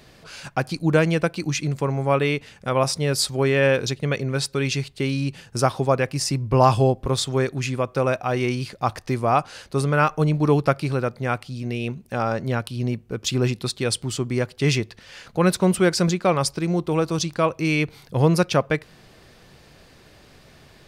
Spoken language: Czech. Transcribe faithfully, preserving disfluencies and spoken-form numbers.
A ti údajně taky už informovali vlastně svoje, řekněme, investory, že chtějí zachovat jakýsi blaho pro svoje uživatele a jejich aktiva. To znamená, oni budou taky hledat nějaký jiný, nějaký jiný příležitosti a způsoby, jak těžit. Konec konců, jak jsem říkal na streamu, tohle to říkal i Honza Čapek.